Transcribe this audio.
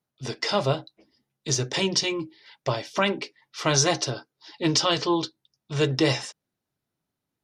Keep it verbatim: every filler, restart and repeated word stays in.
The cover is a painting by Frank Frazetta entitled "The Death".